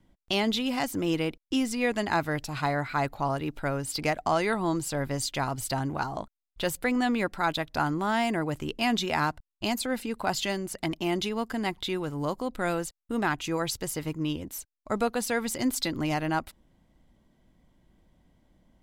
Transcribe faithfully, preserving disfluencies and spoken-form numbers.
Angie has made it easier than ever to hire high-quality pros to get all your home service jobs done well. Just bring them your project online or with the Angie app, answer a few questions, and Angie will connect you with local pros who match your specific needs. Or book a service instantly at an up.